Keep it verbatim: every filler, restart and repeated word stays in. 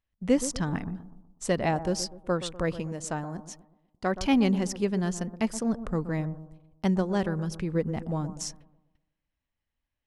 "This time," said Athos, first breaking the silence, "D'Artagnan has given us an excellent program, and the letter must be written at once."